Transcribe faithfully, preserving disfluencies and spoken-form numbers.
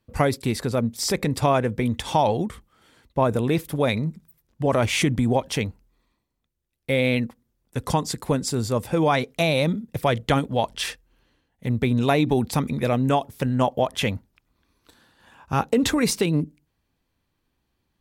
protest because I'm sick and tired of being told by the left wing what I should be watching and the consequences of who I am if I don't watch and being labelled something that I'm not for not watching. Uh, interesting